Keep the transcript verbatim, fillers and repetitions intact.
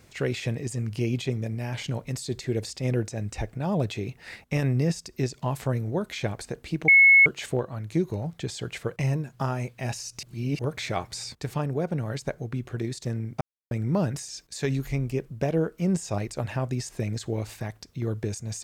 Administration is engaging the National Institute of Standards and Technology, and NIST is offering workshops that people search for on Google. Just search for N I S T workshops to find webinars that will be produced in coming months so you can get better insights on how these things will affect your business